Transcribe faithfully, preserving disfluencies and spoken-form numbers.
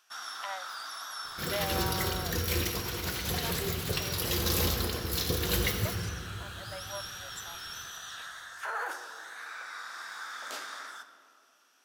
and there are drastic changes in the book, and, and they work with